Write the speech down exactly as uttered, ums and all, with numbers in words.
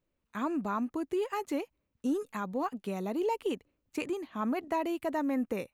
ᱟᱢ ᱵᱟᱢ ᱯᱟᱹᱛᱭᱟᱹᱜᱼᱟ ᱡᱮ ᱤᱧ ᱟᱵᱚᱣᱟᱜ ᱜᱮᱞᱟᱨᱤ ᱞᱟᱹᱜᱤᱫ ᱪᱮᱫ ᱤᱧ ᱦᱟᱢᱮᱴ ᱫᱟᱲᱮ ᱟᱠᱟᱫᱟ ᱢᱮᱱᱛᱮ !